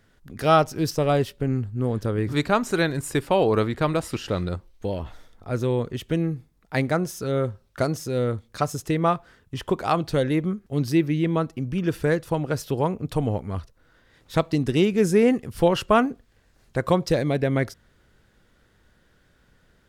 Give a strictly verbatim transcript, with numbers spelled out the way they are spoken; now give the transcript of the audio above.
Graz, Österreich, bin nur unterwegs. Wie kamst du denn ins T V oder wie kam das zustande? Boah, also ich bin ein ganz, äh, ganz äh, krasses Thema. Ich gucke Abenteuerleben und sehe, wie jemand in Bielefeld vorm Restaurant einen Tomahawk macht. Ich habe den Dreh gesehen im Vorspann. Da kommt ja immer der Mike.